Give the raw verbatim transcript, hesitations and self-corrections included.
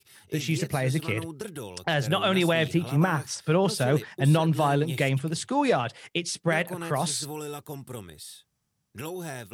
that she used to play as a kid, as not only a way of teaching maths, but also a non-violent game for the schoolyard. It spread across